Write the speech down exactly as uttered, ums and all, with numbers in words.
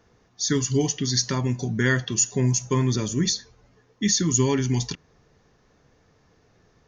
Seus rostos estavam cobertos com os panos azuis? e seus olhos mostravam